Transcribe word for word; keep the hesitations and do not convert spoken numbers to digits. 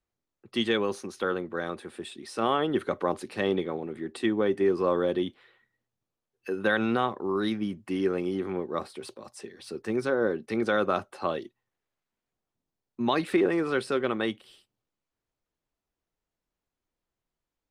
D J Wilson, Sterling Brown to officially sign. You've got Bronson Koenig on one of your two-way deals already. They're not really dealing even with roster spots here. So things are things are that tight. My feeling is they're still going to make